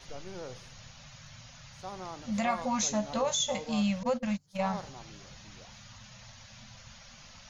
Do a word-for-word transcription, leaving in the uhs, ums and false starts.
Дракоша Тоша и его друзья.